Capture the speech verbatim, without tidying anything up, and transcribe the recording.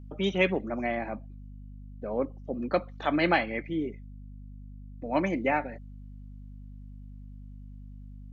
พี่จะให้ผมทำไงอะครับเดี๋ยวผมก็ทำให้ใหม่ไงพี่ผมว่าไม่เห็นยากเลย